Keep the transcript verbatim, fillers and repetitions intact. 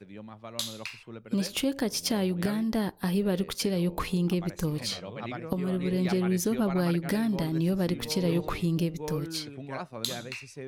N'ekicweka kya Uganda ahi bari kukirayo kuhinga ebitoki. Omuri burengerero bwa Uganda niyo bari kukirayo kuhinga ebitoki.